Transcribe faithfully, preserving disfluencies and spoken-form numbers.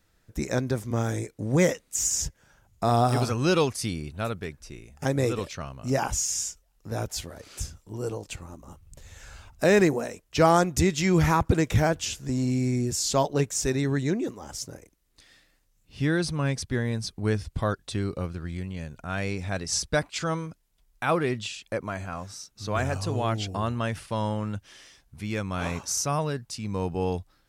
At the end of my wits. Uh, it was a little T, not a big T. I made little it. Trauma. Yes, that's right. Little trauma. Anyway, John, did you happen to catch the Salt Lake City reunion last night? Here's my experience with part two of the reunion. I had a Spectrum outage at my house, so no. I had to watch on my phone via my solid T-Mobile